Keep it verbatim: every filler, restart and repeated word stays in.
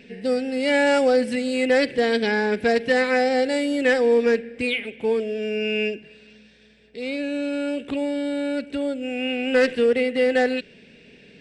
الدنيا وزينتها فتعالين أمتعكن إن كنتن تردن